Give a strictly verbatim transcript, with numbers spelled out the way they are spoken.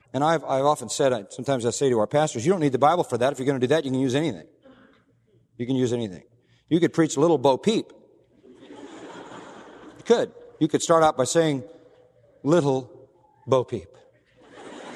And I've, I've often said, sometimes I say to our pastors, you don't need the Bible for that. If you're going to do that, you can use anything. You can use anything. You could preach Little Bo Peep. You could. You could start out by saying, Little Bo Peep.